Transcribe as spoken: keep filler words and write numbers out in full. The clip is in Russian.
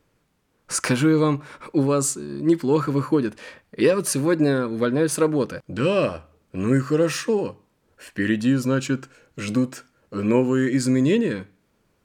Скажу я вам, у вас неплохо выходит. Я вот сегодня увольняюсь с работы. Да, ну и хорошо. Впереди, значит, ждут новые изменения?